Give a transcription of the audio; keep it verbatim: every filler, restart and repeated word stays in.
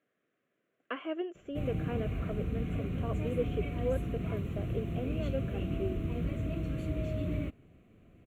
I haven't seen the kind of commitment and thought leadership towards the concept in any other country.